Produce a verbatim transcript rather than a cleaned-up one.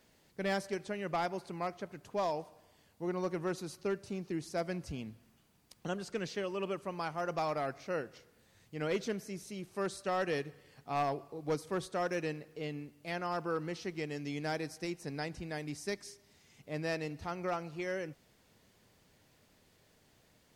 I'm going to ask you to turn your Bibles to Mark chapter twelve. We're going to look at verses thirteen through seventeen. And I'm just going to share a little bit from my heart about our church. You know, H M C C first started, uh, was first started in, in Ann Arbor, Michigan in the United States in nineteen ninety-six. And then in Tangerang here in